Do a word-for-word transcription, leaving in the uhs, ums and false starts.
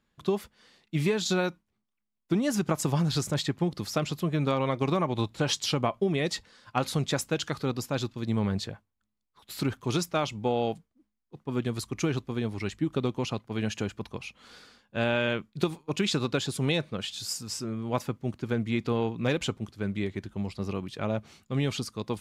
punktów i wiesz, że to nie jest wypracowane szesnaście punktów. Z całym szacunkiem do Aarona Gordona, bo to też trzeba umieć, ale to są ciasteczka, które dostajesz w odpowiednim momencie, z których korzystasz, bo odpowiednio wyskoczyłeś, odpowiednio włożyłeś piłkę do kosza, odpowiednio ściąłeś pod kosz. E, to oczywiście to też jest umiejętność. S, s, łatwe punkty w N B A to najlepsze punkty w N B A, jakie tylko można zrobić, ale no mimo wszystko to